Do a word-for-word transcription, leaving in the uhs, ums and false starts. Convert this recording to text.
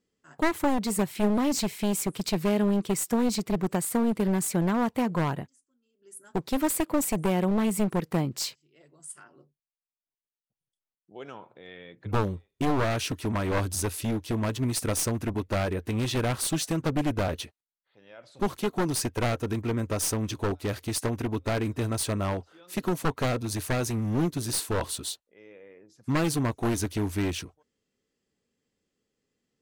Qual foi o desafio mais difícil que tiveram em questões de tributação internacional até agora? O que você considera o mais importante? Bom, eu acho que o maior desafio que uma administração tributária tem é gerar sustentabilidade. Porque quando se trata da implementação de qualquer questão tributária internacional, ficam focados e fazem muitos esforços. Mas uma coisa que eu vejo